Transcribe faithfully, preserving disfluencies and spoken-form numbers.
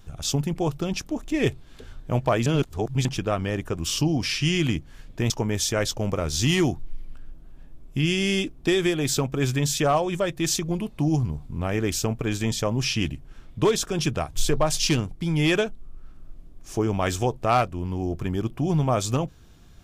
Assunto importante porque é um país da América do Sul, Chile, tem comerciais com o Brasil, e teve eleição presidencial e vai ter segundo turno na eleição presidencial no Chile. Dois candidatos, Sebastián Piñera, foi o mais votado no primeiro turno, mas não